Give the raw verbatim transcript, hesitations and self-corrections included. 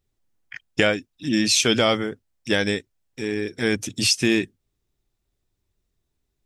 Ya e, şöyle abi, yani e, evet işte